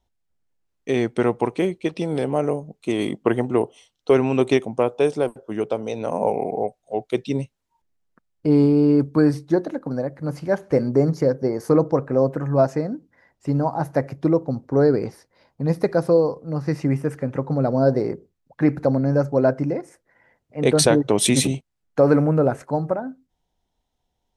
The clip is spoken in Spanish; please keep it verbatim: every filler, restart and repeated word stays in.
Eh, pero ¿por qué? ¿Qué tiene de malo? Que, por ejemplo, todo el mundo quiere comprar Tesla, pues yo también, ¿no? ¿O, o qué tiene? Eh, pues yo te recomendaría que no sigas tendencias de solo porque los otros lo hacen, sino hasta que tú lo compruebes. En este caso, no sé si viste que entró como la moda de criptomonedas volátiles. Entonces, Exacto, sí, eh, sí. todo el mundo las compra.